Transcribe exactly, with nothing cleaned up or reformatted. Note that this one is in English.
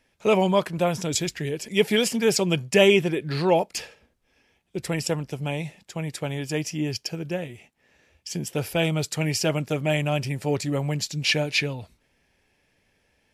Hello everyone, welcome to Dan Snow's History Hit. If you're listening to this on the day that it dropped, the twenty-seventh of May, twenty twenty, it's eighty years to the day since the famous twenty-seventh of May, nineteen forty, when Winston Churchill